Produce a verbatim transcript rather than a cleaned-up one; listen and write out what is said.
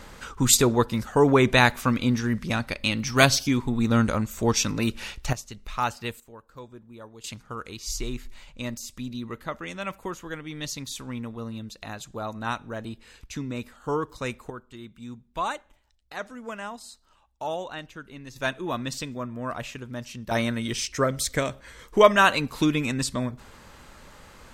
who's still working her way back from injury. Bianca Andreescu, who we learned unfortunately tested positive for COVID. We are wishing her a safe and speedy recovery. And then, of course, we're going to be missing Serena Williams as well, not ready to make her clay court debut. But everyone else all entered in this event. Ooh, I'm missing one more. I should have mentioned Diana Yastremska, who I'm not including in this moment.